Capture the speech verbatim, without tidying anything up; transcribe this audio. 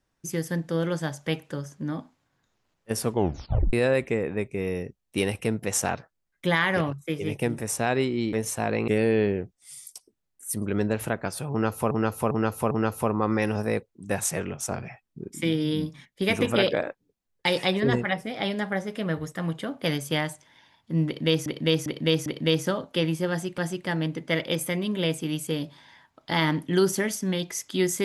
beneficioso en todos los aspectos, ¿no? Eso como idea de que, de que tienes que empezar. Claro, sí, sí, Tienes que sí. empezar y pensar en que simplemente el fracaso es una forma, una forma, una forma, una forma menos de, de hacerlo, ¿sabes? Sí, Es un fíjate que fracaso. hay, hay una frase, hay una frase que me gusta mucho que decías de, de- de- de- de eso, que dice básic- básicamente, te- está en inglés y dice, um, losers make excuses.